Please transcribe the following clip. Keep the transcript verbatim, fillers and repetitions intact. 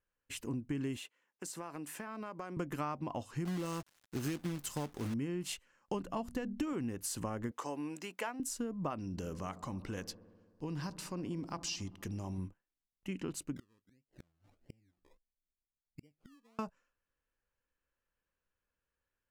und billig. Es waren ferner beim Begraben auch Himmler, Ribbentrop und Milch, und auch der Dönitz war gekommen, die ganze Bande war komplett und hat von ihm Abschied genommen. Dietls Begräbnis.